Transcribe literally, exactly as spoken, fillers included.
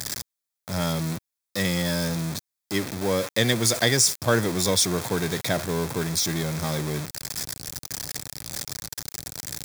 Um, and it was, and it was, I guess part of it was also recorded at Capitol Recording Studio in Hollywood.